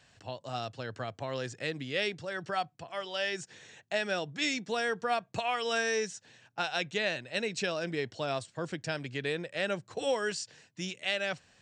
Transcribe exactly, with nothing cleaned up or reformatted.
uh, player prop parlays, N B A player prop parlays, M L B player prop parlays. Uh, again, N H L, N B A playoffs, perfect time to get in, and of course the N F